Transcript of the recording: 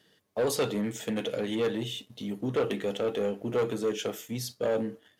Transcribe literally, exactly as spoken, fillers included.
Außerdem findet alljährlich die Ruderregatta der Rudergesellschaft Wiesbaden